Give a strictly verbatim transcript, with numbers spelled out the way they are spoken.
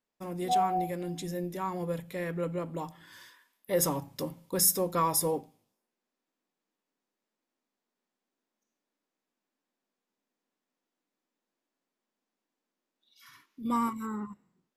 sono dieci anni che non ci sentiamo perché bla bla bla. Esatto, questo caso. Ma